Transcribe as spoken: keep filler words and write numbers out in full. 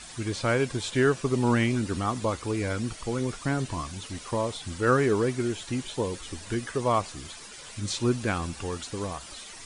We decided to steer for the moraine under Mount Buckley and, pulling with crampons, we crossed some very irregular steep slopes with big crevasses and slid down towards the rocks.